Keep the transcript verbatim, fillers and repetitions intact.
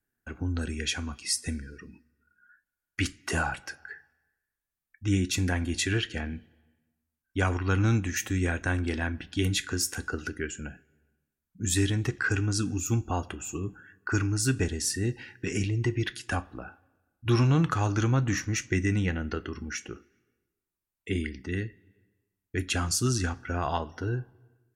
Bunları yaşamak istemiyorum. Bitti artık diye içinden geçirirken yavrularının düştüğü yerden gelen bir genç kız takıldı gözüne. Üzerinde kırmızı uzun paltosu, kırmızı beresi ve elinde bir kitapla. Duru'nun kaldırıma düşmüş bedeni yanında durmuştu. Eğildi ve cansız yaprağı aldı